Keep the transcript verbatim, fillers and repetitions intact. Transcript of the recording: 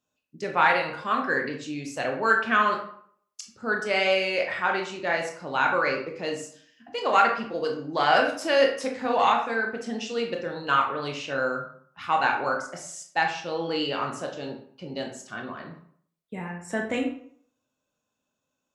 divide and conquer? Did you set a word count per day? How did you guys collaborate? Because I think a lot of people would love to to co-author potentially, but they're not really sure how that works, especially on such a condensed timeline. Yeah. So thank